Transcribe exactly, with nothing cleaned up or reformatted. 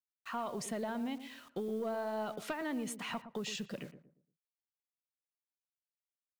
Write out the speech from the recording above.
صحة وسلامة، وفعلا يستحقوا الشكر.